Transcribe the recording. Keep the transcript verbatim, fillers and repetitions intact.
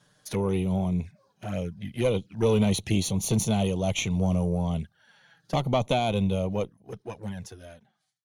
story on, uh, you had a really nice piece on Cincinnati Election one oh one. Talk about that and uh, what, what, what went into that.